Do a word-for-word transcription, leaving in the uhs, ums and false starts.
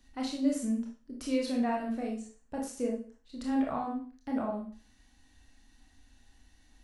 As she listened, the tears ran down her face, but still she turned on and on.